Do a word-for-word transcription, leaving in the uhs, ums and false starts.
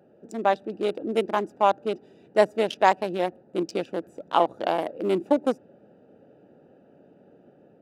zum Beispiel geht, um den Transport geht, dass wir stärker hier den Tierschutz auch äh, in den Fokus